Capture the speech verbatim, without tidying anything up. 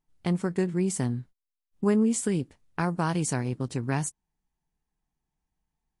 And for good reason. When we sleep, our bodies are able to rest.